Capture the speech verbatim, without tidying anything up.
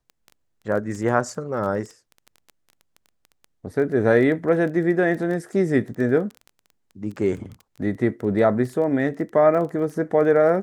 Já dizia Racionais. Com certeza. Aí o projeto de vida entra nesse quesito, entendeu? De quê? De tipo, de abrir sua mente para o que você poderá